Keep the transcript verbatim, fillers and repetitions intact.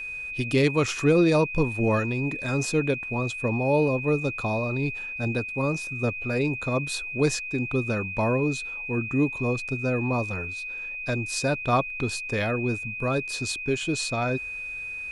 He gave a shrill yelp of warning, answered at once from all over the colony, and at once the playing cubs whisked into their burrows or drew close to their mothers, and sat up to stare with bright suspicious eyes